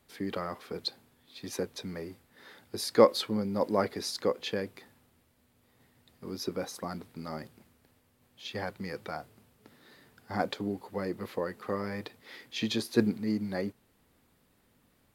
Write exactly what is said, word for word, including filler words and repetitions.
food I offered. She said to me, "A Scotswoman not like a Scotch egg." It was the best line of the night. She had me at that. I had to walk away before I cried. She just didn't need an